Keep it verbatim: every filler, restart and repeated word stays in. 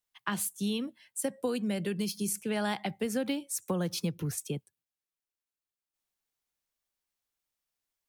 A s tím se pojďme do dnešní skvělé epizody společně pustit.